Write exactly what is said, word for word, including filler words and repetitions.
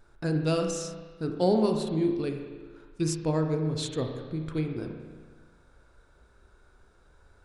And thus, and almost mutely, this bargain was struck between them.